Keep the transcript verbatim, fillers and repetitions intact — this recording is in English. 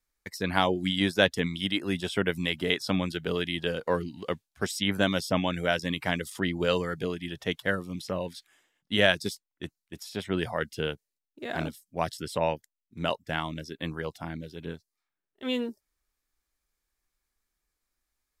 and how we use that to immediately just sort of negate someone's ability to, or, or perceive them as someone who has any kind of free will or ability to take care of themselves. Yeah, it's just it, it's just really hard to yeah. kind of watch this all melt down as it in real time as it is. I mean,